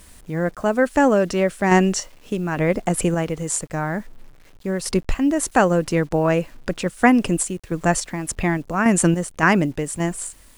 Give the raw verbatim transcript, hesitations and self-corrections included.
"You're a clever fellow, dear friend," he muttered as he lighted his cigar. "You're a stupendous fellow, dear boy, but your friend can see through less transparent blinds than this diamond business."